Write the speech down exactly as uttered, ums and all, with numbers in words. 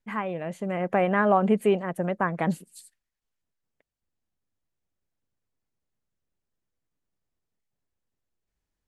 ไทยอยู่แล้วใช่ไหมไปหน้าร้อนที่จีนอาจจะไม่ต่างกัน